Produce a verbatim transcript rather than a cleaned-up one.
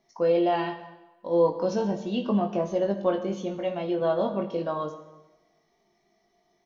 escuela o cosas así, como que hacer deporte siempre me ha ayudado porque los